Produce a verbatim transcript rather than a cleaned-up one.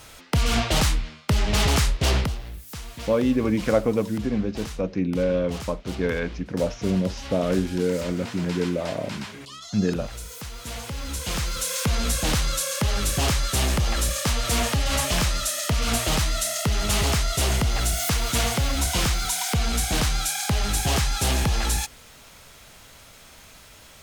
Poi devo dire che la cosa più utile invece è stato il fatto che ci trovasse uno stage alla fine della... della...